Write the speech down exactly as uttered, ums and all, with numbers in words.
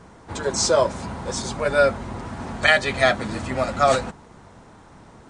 itself. This is where the magic happens, if you want to call it.